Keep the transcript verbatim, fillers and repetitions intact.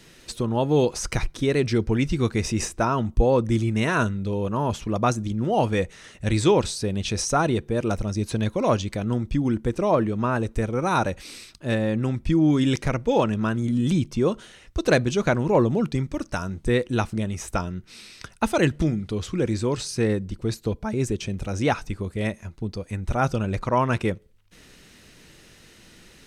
Questo nuovo scacchiere geopolitico che si sta un po' delineando, no? Sulla base di nuove risorse necessarie per la transizione ecologica, non più il petrolio ma le terre rare, eh, non più il carbone ma il litio, potrebbe giocare un ruolo molto importante l'Afghanistan. A fare il punto sulle risorse di questo paese centrasiatico che è appunto entrato nelle cronache